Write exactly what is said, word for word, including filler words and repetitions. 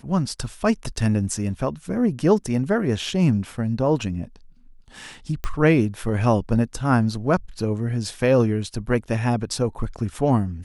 once to fight the tendency and felt very guilty and very ashamed for indulging it. He prayed for help and at times wept over his failures to break the habit so quickly formed.